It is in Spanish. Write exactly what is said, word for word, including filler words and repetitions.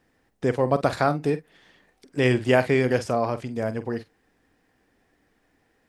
de forma tajante el viaje egresados a fin de año, porque